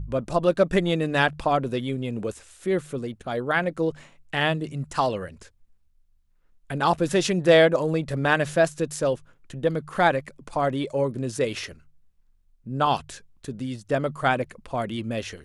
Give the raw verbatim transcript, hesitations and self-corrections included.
but public opinion in that part of the Union was fearfully tyrannical and intolerant. And opposition dared only to manifest itself to Democratic Party organization, not to these Democratic Party measures.